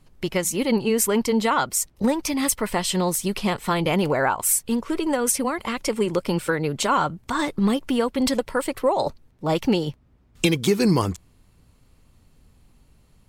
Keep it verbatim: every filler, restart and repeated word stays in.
Because you didn't use LinkedIn Jobs. LinkedIn has professionals you can't find anywhere else, including those who aren't actively looking for a new job, but might be open to the perfect role, like me. In a given month,